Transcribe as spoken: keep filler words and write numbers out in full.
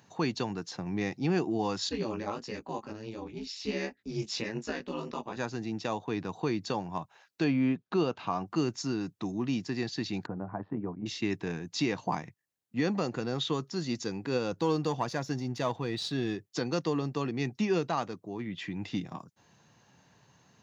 会众的层面，因为我是有了解过，可能有一些以前在多伦多华夏圣经教会的会众哈，对于各堂各自独立这件事情，可能还是有一些的介怀。原本可能说自己整个多伦多华夏圣经教会是整个多伦多里面第二大的国语群体啊。